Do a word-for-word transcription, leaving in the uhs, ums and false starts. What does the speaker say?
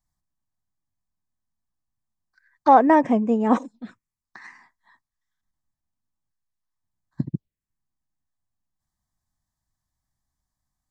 哦，那肯定要。